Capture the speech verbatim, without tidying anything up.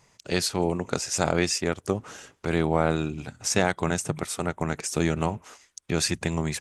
Eso nunca se sabe, es cierto, pero igual, sea con esta persona con la que estoy o no, yo sí tengo mis